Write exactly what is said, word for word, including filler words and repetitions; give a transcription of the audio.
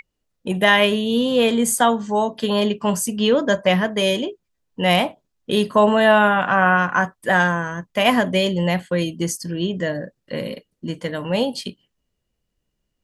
E daí ele salvou quem ele conseguiu da terra dele, né? E como a, a, a, a terra dele, né, foi destruída, é, literalmente,